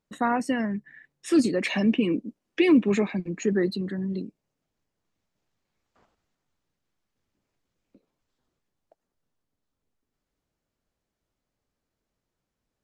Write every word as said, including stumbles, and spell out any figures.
发现自己的产品并不是很具备竞争力。